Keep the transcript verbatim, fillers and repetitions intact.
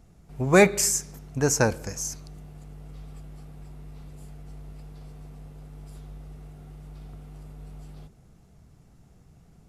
wets the surface.